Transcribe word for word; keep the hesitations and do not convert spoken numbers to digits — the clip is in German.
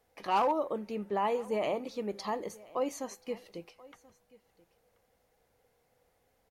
graue und dem Blei sehr ähnliche Metall ist äußerst giftig.